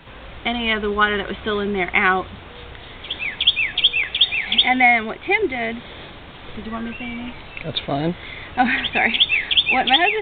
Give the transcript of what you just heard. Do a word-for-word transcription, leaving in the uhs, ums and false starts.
any of the water that was still in there out. And then what Tim did, did you want me to say anything? That's fine. Oh, sorry. What my husband